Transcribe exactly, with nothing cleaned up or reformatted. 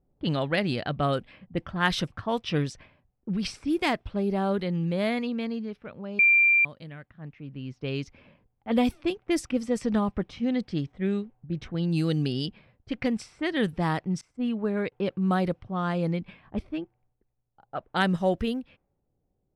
already about the clash of cultures. We see that played out in many, many different ways in our country these days. And I think this gives us an opportunity through Between You and Me to consider that and see where it might apply. And it, I think, uh, I'm hoping